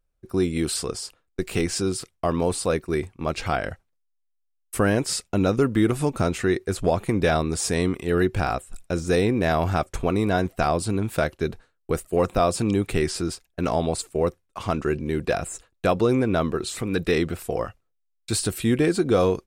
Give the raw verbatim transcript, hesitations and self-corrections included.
useless. The cases are most likely much higher. France, another beautiful country, is walking down the same eerie path, as they now have twenty-nine thousand infected with four thousand new cases and almost four hundred new deaths, doubling the numbers from the day before. Just a few days ago,